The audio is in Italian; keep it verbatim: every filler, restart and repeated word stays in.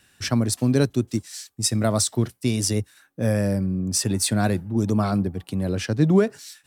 riusciamo a rispondere a tutti, mi sembrava scortese ehm, selezionare due domande per chi ne ha lasciate due.